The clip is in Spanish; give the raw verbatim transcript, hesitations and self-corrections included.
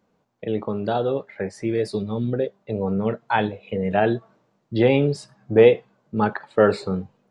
El condado recibe su nombre en honor al general James B. McPherson.